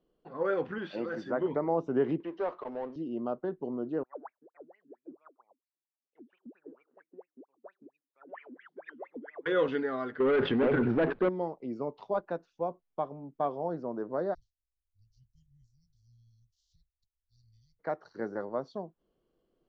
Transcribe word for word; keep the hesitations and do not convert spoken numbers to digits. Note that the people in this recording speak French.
Ah ouais, en plus, ouais, c'est beau. Exactement, c'est des repeaters, comme on dit. Ils m'appellent pour me dire, Et en général, quoi. Ouais, tu m'étonnes. Exactement. Ils ont trois, quatre fois par, par an, ils ont des voyages. Quatre réservations.